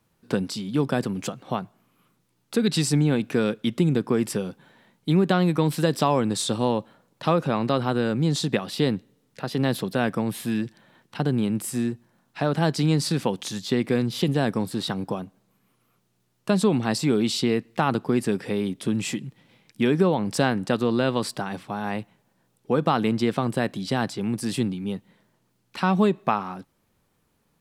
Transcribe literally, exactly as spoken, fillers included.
等级又该怎么转换？这个其实没有一个一定的规则，因为当一个公司在招人的时候，他会考量到他的面试表现，他现在所在的公司，他的年资，还有他的经验是否直接跟现在的公司相关。但是我们还是有一些大的规则可以遵循。有一个网站叫做 Levelstar F Y I， 我会把连结放在底下的节目资讯里面。他会把